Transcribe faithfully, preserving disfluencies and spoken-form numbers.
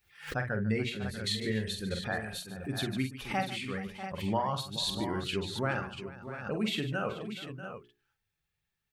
like our nation has experienced in the past. It's a recapturing of lost spiritual ground. And we should note, we should note